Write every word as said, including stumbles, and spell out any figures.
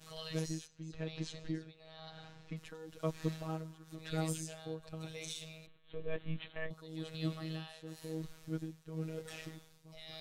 His feet had disappeared. He turned up the bottoms of the trousers four times, so that each ankle was equally circled with a donut-shaped